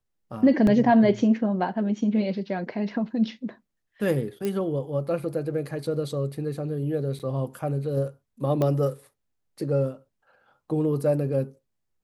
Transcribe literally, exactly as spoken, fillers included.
啊，那可能是他们的青春吧，他们青春也是这样开着，我觉得。对，所以说我我当时在这边开车的时候，听着乡村音乐的时候，看着这茫茫的这个公路在那个